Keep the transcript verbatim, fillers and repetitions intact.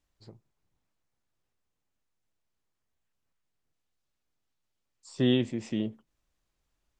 Eso. Sí, sí, sí.